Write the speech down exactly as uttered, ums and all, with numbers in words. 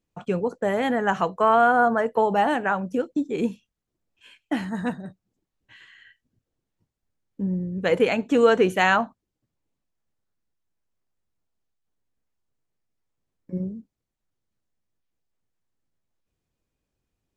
học trường quốc tế nên là không có mấy cô bán hàng rong trước chứ chị. Ừ, vậy thì ăn trưa thì sao? Ừ.